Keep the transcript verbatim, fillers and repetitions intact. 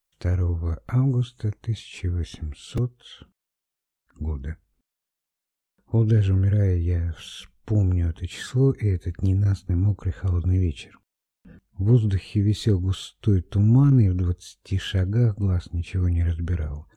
второго августа тысяча восемьсот года. Вот даже умирая, я вспомню это число и этот ненастный, мокрый, холодный вечер. В воздухе висел густой туман, и в двадцати шагах глаз ничего не разбирал.